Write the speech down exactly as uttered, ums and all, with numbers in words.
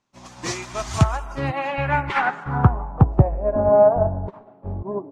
बेवफा तेरा